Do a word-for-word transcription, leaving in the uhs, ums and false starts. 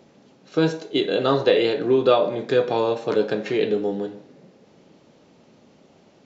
First, it announced that it had ruled out nuclear power for the country at the moment.